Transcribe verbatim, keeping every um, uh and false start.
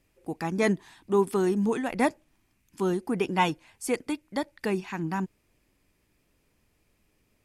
của cá nhân đối với mỗi loại đất. Với quy định này, diện tích đất cây hàng năm